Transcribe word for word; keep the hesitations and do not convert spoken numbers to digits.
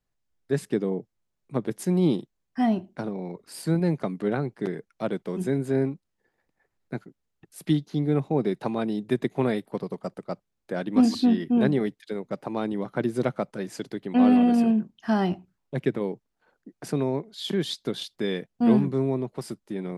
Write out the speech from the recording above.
ですけど、まあ、別にはい。あの数年間ブランクあるとうん。全然なんかスピーキングの方でたまに出てこないこととかとかってありうん。うん。ますし、うん。何を言ってるのかたまに分かりづらかったりする時うーもあるんですよ。ん。はい。だけど、その修士として論うん。文を残すっていうの